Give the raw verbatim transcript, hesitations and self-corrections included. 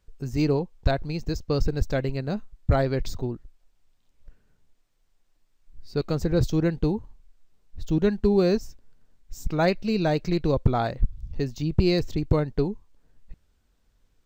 zero, that means this person is studying in a private school. So consider student two. Student two is slightly likely to apply. His G P A is three point two.